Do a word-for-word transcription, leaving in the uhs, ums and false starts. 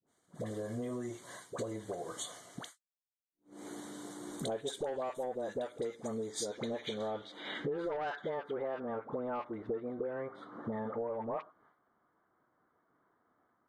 by their newly laid boards. I just pulled off all that duct tape from these uh, connection rods. This is the last chance we have now to clean off these digging bearings and oil them up.